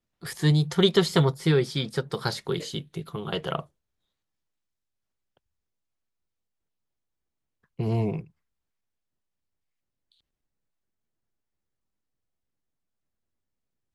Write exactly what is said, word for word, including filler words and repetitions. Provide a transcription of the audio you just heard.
普通に鳥としても強いし、ちょっと賢いしって考えたら。うん。